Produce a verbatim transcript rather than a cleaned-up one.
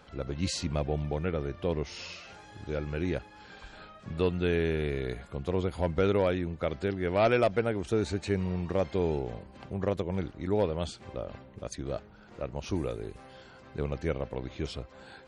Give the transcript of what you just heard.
la bellísima Bombonera de Toros de Almería, donde con Toros de Juan Pedro hay un cartel que vale la pena que ustedes echen un rato un rato con él. Y luego además la, la ciudad, la hermosura de, de una tierra prodigiosa